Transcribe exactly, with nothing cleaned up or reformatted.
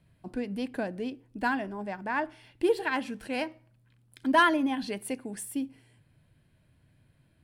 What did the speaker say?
on peut décoder dans le non-verbal. Puis je rajouterais dans l'énergétique aussi.